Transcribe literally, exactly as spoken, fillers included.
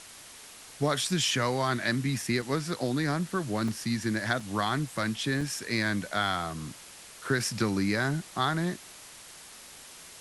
watched the show on N B C. It was only on for one season. It had Ron Funches and um, Chris D'Elia on it.